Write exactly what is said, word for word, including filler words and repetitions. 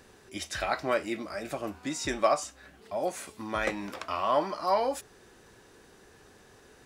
Ich trage mal eben einfach ein bisschen was auf meinen Arm auf.